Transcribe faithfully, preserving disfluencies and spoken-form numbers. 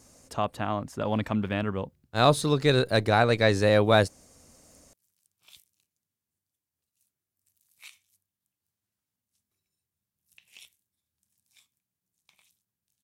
top talents that want to come to Vanderbilt. I also look at a, a guy like Isaiah West.